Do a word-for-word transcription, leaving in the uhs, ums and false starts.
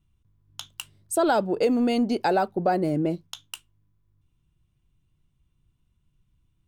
Salah bụ emume ndị Alakụba na-eme.